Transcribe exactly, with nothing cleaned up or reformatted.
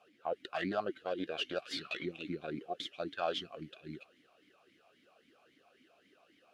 Amerika, jeder Stärkste, Plantage,